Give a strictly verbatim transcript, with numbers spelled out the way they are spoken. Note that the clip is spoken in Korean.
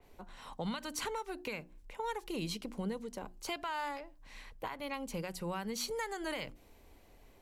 엄마도 참아볼게. 평화롭게 이 시기 보내보자. 제발. 딸이랑 제가 좋아하는 신나는 노래